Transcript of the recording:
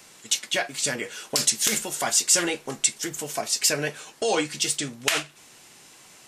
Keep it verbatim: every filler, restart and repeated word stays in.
which you could, you could do one, two, three, four, five, six, seven, eight, one, two, three, four, five, six, seven, eight, or you could just do one,